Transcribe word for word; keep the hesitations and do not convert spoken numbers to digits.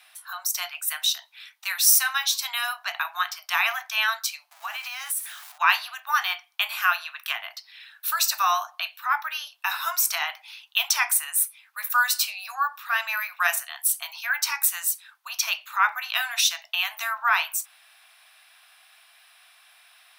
homestead exemption. There's so much to know, but I want to dial it down to what it is, why you would want it, and how you would get it. First of all, a property, a homestead in Texas refers to your primary residence, and here in Texas, we take property ownership and their rights